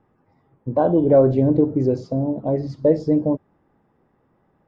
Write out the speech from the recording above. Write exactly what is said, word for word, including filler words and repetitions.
Dado o grau de antropização, as espécies encontradas